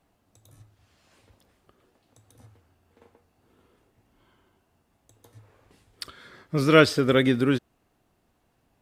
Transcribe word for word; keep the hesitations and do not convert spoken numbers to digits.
Здравствуйте, дорогие друзья.